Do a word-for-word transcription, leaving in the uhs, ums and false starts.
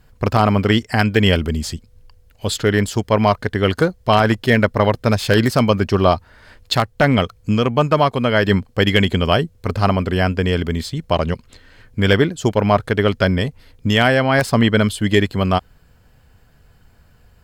പ്രധാനമന്ത്രി Anthony Albanese. Australian super മാർക്കറ്റുകൾക്ക് പാലിക്കേണ്ട പ്രവർത്തന ശൈലി സംബന്ധിച്ചുള്ള ചട്ടങ്ങൾ നിർബന്ധമാക്കുന്ന കാര്യം പരിഗണിക്കുന്നതായി പ്രധാനമന്ത്രി ആന്റണി അൽബനീസി പറഞ്ഞു. നിലവിൽ സൂപ്പർ മാർക്കറ്റുകൾ തന്നെ ന്യായമായ സമീപനം സ്വീകരിക്കുമെന്ന